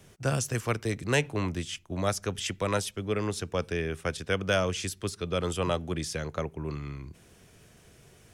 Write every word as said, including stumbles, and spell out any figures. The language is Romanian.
Da, asta e foarte... N-ai cum, deci cu mască și pe nas și pe gură nu se poate face treaba, dar au și spus că doar în zona gurii se ia în calcul un